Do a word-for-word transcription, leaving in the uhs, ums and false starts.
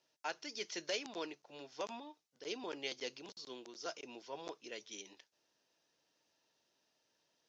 ategetse dayimoni kumuvamo. Dayimoni yajyaga imuzunguza imuvamo iragenda.